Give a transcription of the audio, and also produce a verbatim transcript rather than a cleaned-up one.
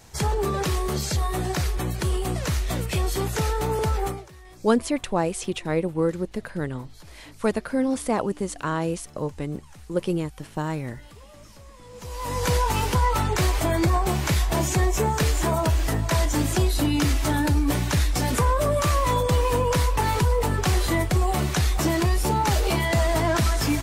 Once or twice he tried a word with the colonel, for the colonel sat with his eyes open, looking at the fire.